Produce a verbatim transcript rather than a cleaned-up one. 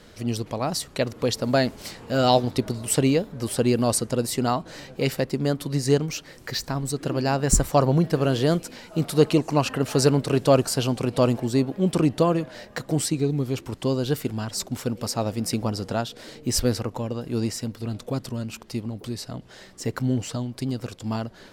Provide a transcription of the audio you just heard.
Vinhos do Palácio, quer depois também uh, algum tipo de doçaria, doçaria nossa tradicional, é efetivamente o dizermos que estamos a trabalhar dessa forma muito abrangente em tudo aquilo que nós queremos fazer num território que seja um território inclusivo, um território que consiga de uma vez por todas afirmar-se, como foi no passado há vinte e cinco anos atrás, e se bem se recorda, eu disse sempre durante quatro anos que estive na oposição, dizer que Monção tinha de retomar